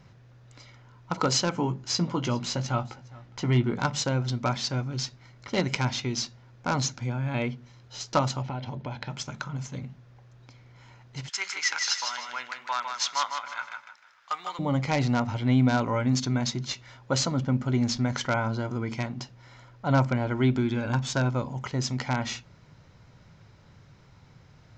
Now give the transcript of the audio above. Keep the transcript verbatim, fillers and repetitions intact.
I've got several simple jobs set up to reboot app servers and bash servers, clear the caches, bounce the P I A, start off ad hoc backups, that kind of thing. It's particularly satisfying when combined with a smartphone app. On more than one occasion I've had an email or an instant message where someone's been putting in some extra hours over the weekend, and I've been able to reboot an app server or clear some cache